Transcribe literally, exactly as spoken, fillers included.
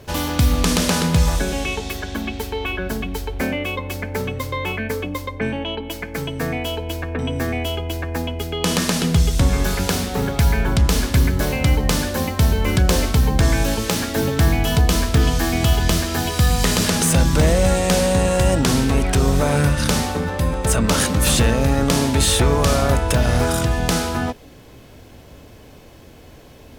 צמח נפשנו בשועתך